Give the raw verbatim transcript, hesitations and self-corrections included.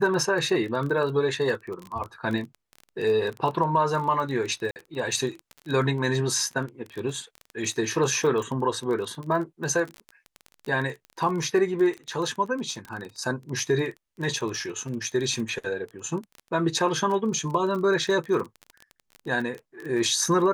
de mesela şey, ben biraz böyle şey yapıyorum artık, hani e, patron bazen bana diyor işte ya işte learning management sistem yapıyoruz. İşte şurası şöyle olsun, burası böyle olsun. Ben mesela yani tam müşteri gibi çalışmadığım için, hani sen müşteri ne çalışıyorsun? Müşteri için bir şeyler yapıyorsun. Ben bir çalışan olduğum için bazen böyle şey yapıyorum. Yani e, sınırları